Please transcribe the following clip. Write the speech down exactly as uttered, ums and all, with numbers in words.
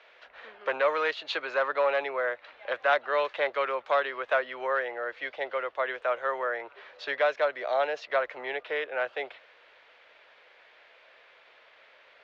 Mm-hmm. But no relationship is ever going anywhere if that girl can't go to a party without you worrying, or if you can't go to a party without her worrying. So you guys got to be honest, you got to communicate, and I think